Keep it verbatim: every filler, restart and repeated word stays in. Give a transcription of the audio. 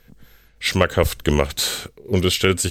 schmackhaft gemacht. Und es stellt sich